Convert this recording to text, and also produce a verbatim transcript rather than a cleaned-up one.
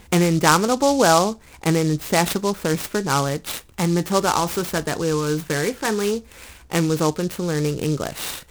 an indomitable will, and an insatiable thirst for knowledge. And Matilda also said that Leila was very friendly and was open to learning English.